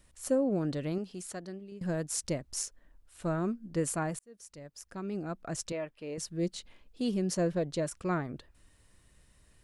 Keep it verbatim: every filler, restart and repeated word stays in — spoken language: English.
So wondering, he suddenly heard steps, firm, decisive steps coming up a staircase which he himself had just climbed.